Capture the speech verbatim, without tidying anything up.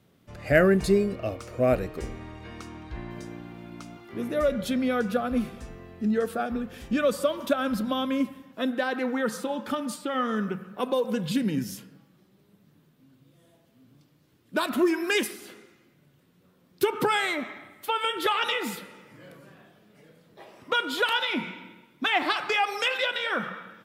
Parenting a Prodigal. Is there a Jimmy or Johnny in your family? You know, sometimes mommy and daddy, we're so concerned about the Jimmys that we miss to pray for the Johnnies. But Johnny may have be a millionaire,